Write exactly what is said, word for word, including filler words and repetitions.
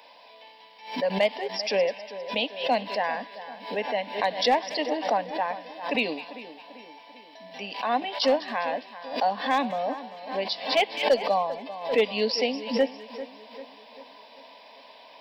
The metal strip makes contact with an adjustable contact screw. The armature has a hammer which hits the gong, producing the